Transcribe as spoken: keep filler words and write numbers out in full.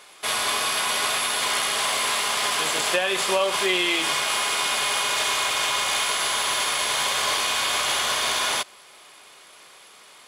Just a steady, slow feed.